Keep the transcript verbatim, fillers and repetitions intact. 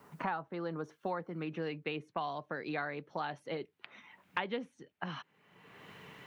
Kyle Freeland was fourth in Major League Baseball for E R A plus. It, I just, uh,